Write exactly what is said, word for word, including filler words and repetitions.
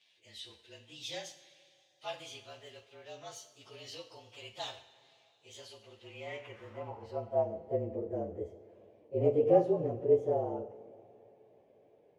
en sus plantillas, participar de los programas y con eso concretar esas oportunidades que entendemos que son tan, tan importantes. En este caso, una empresa